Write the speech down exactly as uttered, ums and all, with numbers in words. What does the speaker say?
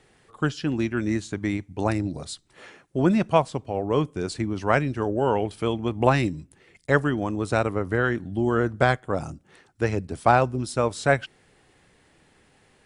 A Christian leader needs to be blameless. Well, when the Apostle Paul wrote this, he was writing to a world filled with blame. Everyone was out of a very lurid background. They had defiled themselves sexually.